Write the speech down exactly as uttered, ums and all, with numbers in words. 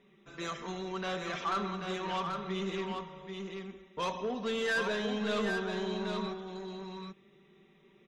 يسبحون بحمد ربهم وقضي بينهم